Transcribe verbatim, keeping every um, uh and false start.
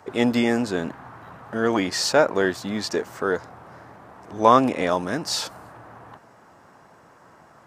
Indians and early settlers used it for lung ailments.